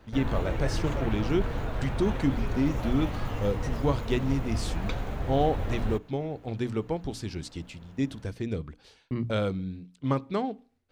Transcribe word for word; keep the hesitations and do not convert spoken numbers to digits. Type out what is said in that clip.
lié par la passion pour les jeux, plutôt que l'idée de euh, pouvoir gagner des sous en développement, en développant pour ces jeux, ce qui est une idée tout à fait noble. Mmh. Euh, maintenant,